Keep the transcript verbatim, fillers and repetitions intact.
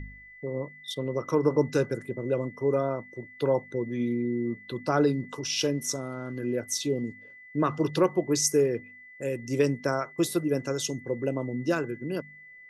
So sono d'accordo con te perché parliamo ancora purtroppo di totale incoscienza nelle azioni, ma purtroppo queste ehm, diventa questo diventa adesso un problema mondiale perché noi